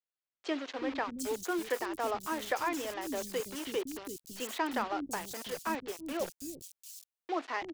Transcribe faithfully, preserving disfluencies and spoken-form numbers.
建筑成本涨幅更是达到了二十二年来的最低水平，仅上涨了百分之二点六。木材